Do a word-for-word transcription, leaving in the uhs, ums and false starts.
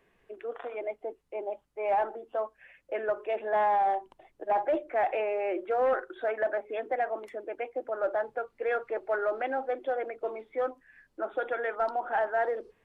incluso y en este en este ámbito, en lo que es la, la pesca. Eh, yo soy la presidenta de la Comisión de Pesca y por lo tanto creo que por lo menos dentro de mi comisión nosotros les vamos a dar el